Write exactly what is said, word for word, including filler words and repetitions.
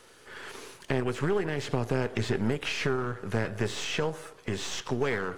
And what's really nice about that is it makes sure that this shelf is square